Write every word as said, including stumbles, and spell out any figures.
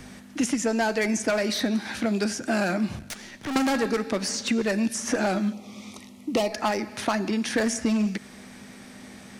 This is another installation from, this, um, from another group of students um, that I find interesting.